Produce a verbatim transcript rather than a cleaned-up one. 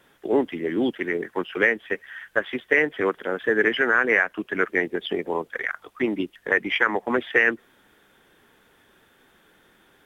punti, gli aiuti, le consulenze, l'assistenza, oltre alla sede regionale a tutte le organizzazioni di volontariato. Quindi eh, diciamo come sempre